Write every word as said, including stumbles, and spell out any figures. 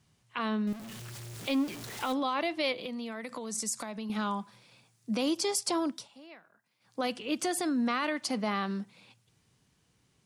Um, and a lot of it in the article was describing how they just don't care. Like, it doesn't matter to them